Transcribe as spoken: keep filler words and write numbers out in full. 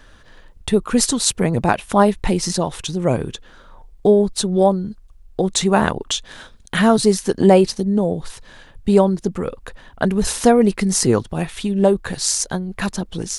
to a crystal spring about five paces off to the road, or to one or two out, houses that lay to the north beyond the brook, and were thoroughly concealed by a few locusts and cataplas